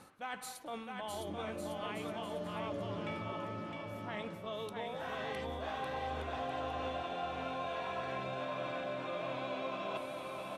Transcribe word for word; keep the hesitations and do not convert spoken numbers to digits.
That's the moment I know I thank the Lord.